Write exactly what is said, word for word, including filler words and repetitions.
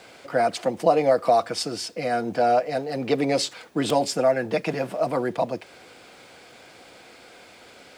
Democrats from flooding our caucuses and, uh, and, and giving us results that aren't indicative of a Republican.